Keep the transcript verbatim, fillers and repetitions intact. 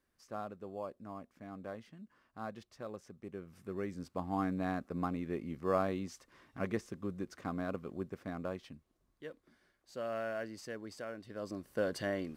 started the White Knight Foundation. Uh, just tell us a bit of the reasons behind that, the money that you've raised, and I guess the good that's come out of it with the foundation. Yep. So as you said, we started in two thousand thirteen.